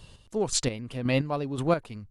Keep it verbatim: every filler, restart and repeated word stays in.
Thorstein came in while he was working.